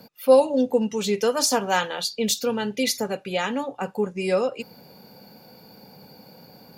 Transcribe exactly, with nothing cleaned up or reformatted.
Fou un compositor de sardanes, instrumentista de piano, acordió i...